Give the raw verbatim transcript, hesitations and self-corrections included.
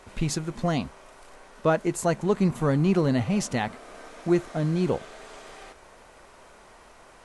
piece of the plane. But it's like looking for a needle in a haystack with a needle.